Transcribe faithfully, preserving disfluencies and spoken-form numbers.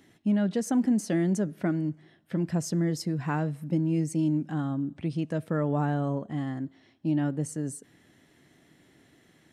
You know, just some concerns of, from from customers who have been using um, Brujita for a while, and you know, this is